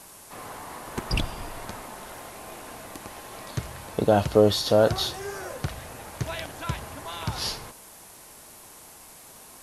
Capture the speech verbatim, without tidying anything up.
We got first touch.